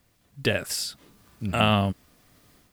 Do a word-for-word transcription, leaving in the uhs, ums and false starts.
deaths. Mm-hmm. Um,